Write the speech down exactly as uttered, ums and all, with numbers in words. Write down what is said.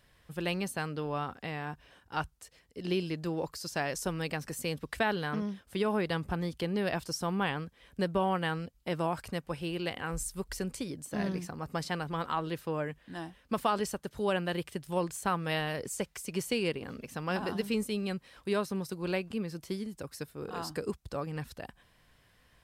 för länge sedan då eh, att Lilly då också så här, somnar ganska sent på kvällen. Mm. För jag har ju den paniken nu efter sommaren när barnen är vakna på hela ens vuxentid. Så här, mm. liksom, att man känner att man aldrig får Nej. man får aldrig sätta på den där riktigt våldsamma sexiga serien. Liksom. Man, ja. Det finns ingen, och jag som måste gå och lägga mig så tidigt också för att ja. ska upp dagen efter.